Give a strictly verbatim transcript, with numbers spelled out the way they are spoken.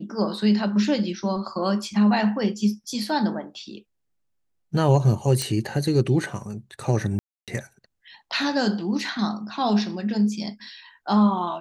一个，所以它不涉及说和其他外汇计计算的问题。那我很好奇，他这个赌场靠什么钱？它的赌场靠什么挣钱？呃，